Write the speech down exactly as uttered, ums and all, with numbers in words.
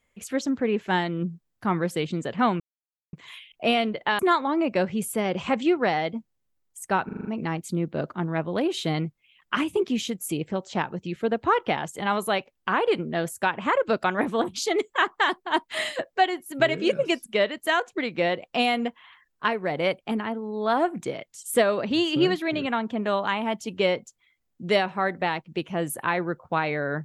makes for some pretty fun conversations at home. And uh, not long ago, he said, have you read Scott McKnight's new book on Revelation? I think you should see if he'll chat with you for the podcast. And I was like, I didn't know Scott had a book on Revelation, but it's, but yes. If you think it's good, it sounds pretty good. And I read it and I loved it. So he, he was reading it on Kindle. I had to get the hardback because I require